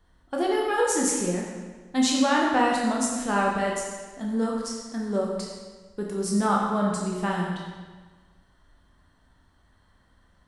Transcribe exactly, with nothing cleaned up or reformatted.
"Are there no roses here?" And she ran about amongst the flower beds and looked and looked, but there was not one to be found.